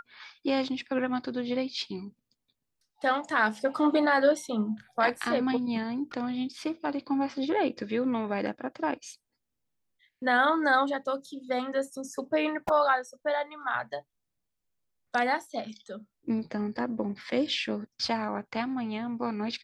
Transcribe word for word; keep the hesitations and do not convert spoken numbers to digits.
e a gente programa tudo direitinho. Então tá, fica combinado assim. Pode ser. Amanhã, então, a gente se fala e conversa direito, viu? Não vai dar pra trás. Não, não, já tô aqui vendo, assim, super empolgada, super animada. Vai dar certo. Então tá bom, fechou. Tchau, até amanhã, boa noite.